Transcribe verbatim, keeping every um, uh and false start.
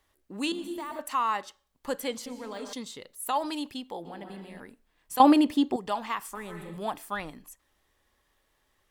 We sabotage potential relationships. So many people want to be married. So many people don't have friends and want friends.